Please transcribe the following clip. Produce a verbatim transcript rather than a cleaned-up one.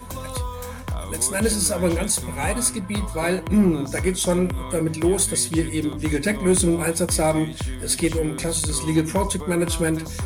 Letzten Endes ist es aber ein ganz breites Gebiet, weil mh, da geht es schon damit los, dass wir eben Legal Tech Lösungen im Einsatz haben. Es geht um klassisches Legal Project Management.